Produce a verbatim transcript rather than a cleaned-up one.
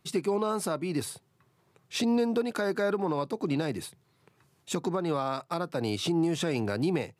して今日のアンサー B です。新年度に買い替えるものは特にないです。職場には新たに新入社員がにめい、